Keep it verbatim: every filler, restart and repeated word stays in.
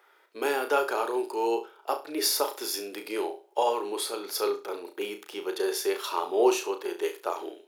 میں اداکاروں کو اپنی سخت زندگیوں اور مسلسل تنقید کی وجہ سے خاموش ہوتے دیکھتا ہوں۔